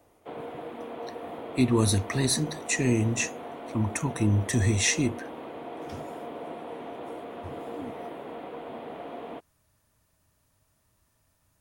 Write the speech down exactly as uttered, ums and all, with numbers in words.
It was a pleasant change from talking to his sheep.